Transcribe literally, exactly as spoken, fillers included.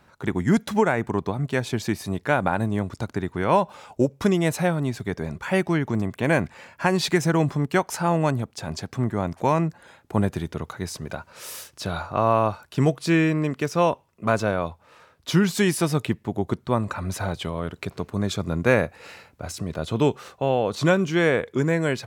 그리고 유튜브 라이브로도 함께 하실 수 있으니까 많은 이용 부탁드리고요. 오프닝에 사연이 소개된 팔구일구님께는 한식의 새로운 품격 사홍원 협찬 제품 교환권 보내드리도록 하겠습니다. 자, 아, 김옥진님께서 맞아요. 줄 수 있어서 기쁘고 그 또한 감사하죠. 이렇게 또 보내셨는데 맞습니다. 저도 어, 지난주에 은행을